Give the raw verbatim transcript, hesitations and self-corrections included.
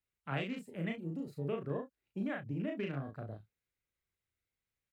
Iris ᱮᱱᱮᱡ ᱩᱫᱩᱜ ᱥᱚᱫᱚᱨ ᱫᱚ ᱤᱧᱟᱹᱜ ᱫᱤᱱᱮ ᱵᱮᱱᱟᱣ ᱟᱠᱟᱫᱟ ᱾